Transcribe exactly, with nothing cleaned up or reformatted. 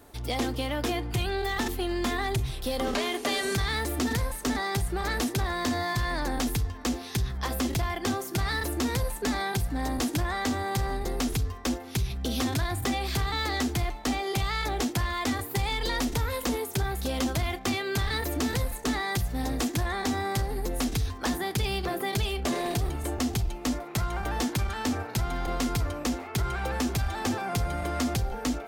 Ya no quiero que tenga final. Quiero verte más, más, más, más, más. Acercarnos más, más, más, más, más. Y jamás dejar de pelear para hacer las paces más. Quiero verte más, más, más, más, más. Más de ti, más de mí, más.